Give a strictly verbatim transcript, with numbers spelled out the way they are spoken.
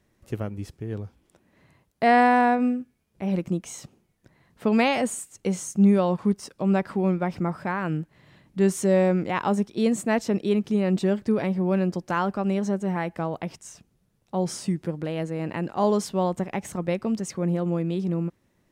van die spelen? Um, eigenlijk niks. Voor mij is het, is het nu al goed, omdat ik gewoon weg mag gaan. Dus um, ja, als ik één snatch en één clean and jerk doe en gewoon een totaal kan neerzetten, ga ik al echt al super blij zijn. En alles wat er extra bij komt, is gewoon heel mooi meegenomen.